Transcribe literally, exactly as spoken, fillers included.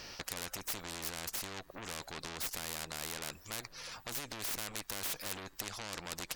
keleti civilizációk uralkodó osztályánál jelent meg az időszámítás előtti harmadik